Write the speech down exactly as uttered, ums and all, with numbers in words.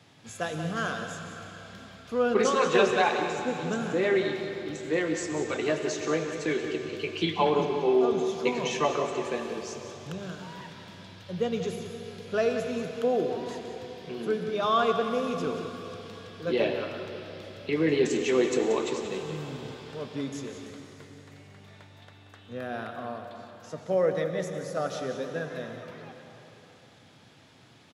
is that he has. But it's not just that. He's, he's very, he's very small, but he has the strength too. He can, he can keep hold of the ball. Oh, he can shrug off defenders. Yeah. And then he just plays these balls mm. through the eye of a needle. Look yeah. at that. He really is a joy to watch, isn't he? Mm. What beauty. Yeah. Oh. Sapporo, they miss Musashi a bit, don't they?